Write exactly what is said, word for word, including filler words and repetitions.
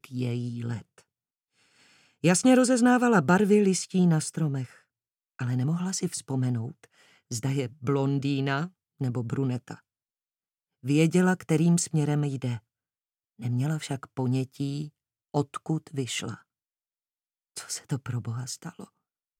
její let. Jasně rozeznávala barvy listí na stromech, ale nemohla si vzpomenout, zda je blondýna nebo bruneta. Věděla, kterým směrem jde. Neměla však ponětí, odkud vyšla. Co se to pro boha stalo?